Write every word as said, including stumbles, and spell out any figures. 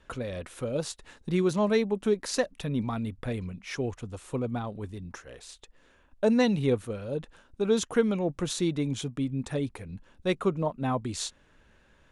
declared first that he was not able to accept any money payment short of the full amount with interest, and then he averred that as criminal proceedings had been taken, they could not now be